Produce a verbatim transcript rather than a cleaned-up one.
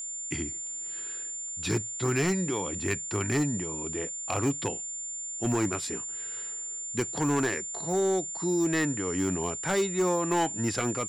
ジェット燃料はジェット燃料であると思いますよ。で、このね、航空燃料いうのは大量の二酸化